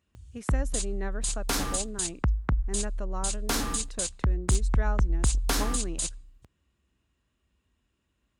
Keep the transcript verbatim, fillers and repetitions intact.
He says that he never slept the whole night, and that the laudanum he took to induce drowsiness only